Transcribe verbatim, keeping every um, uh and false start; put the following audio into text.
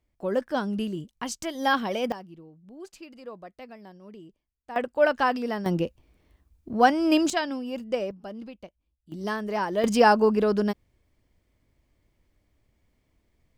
ಕೊಳಕು ಅಂಗ್ಡಿಲಿ ಅಷ್ಟೆಲ್ಲ ಹಳೇದಾಗಿರೋ, ಬೂಸ್ಟ್ ಹಿಡ್ದಿರೋ ಬಟ್ಟೆಗಳ್ನ ನೋಡಿ ತಡ್ಕೊಳಕ್ಕಾಗ್ಲಿಲ್ಲ ನಂಗೆ. ಒಂದ್ ನಿಮ್ಷನೂ ಇರ್ದೇ ಬಂದ್ಬಿಟ್ಟೆ, ಇಲ್ಲಾಂದ್ರೆ ಅಲರ್ಜಿ ಆಗೋಗಿರೋದು ನಂಗೆ.